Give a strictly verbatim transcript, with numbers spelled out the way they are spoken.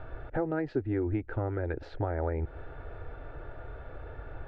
"How nice of you," he commented, smiling.